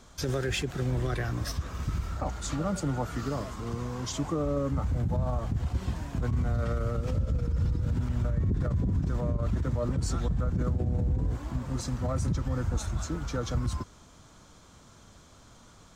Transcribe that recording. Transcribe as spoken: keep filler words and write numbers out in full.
Se va reuși promovarea anul ăsta? Da, cu siguranță nu va fi grav. Știu că na, cumva în, înainte, acum câteva, câteva luni se vorbea de o, pur și simplu, hai să începem o reconstrucție, ceea ce am discutat